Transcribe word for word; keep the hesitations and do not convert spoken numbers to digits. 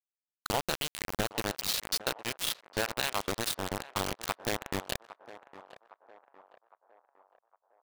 Grand ami du mathématicien Stabius, Werner a donné son nom à un tractat unique.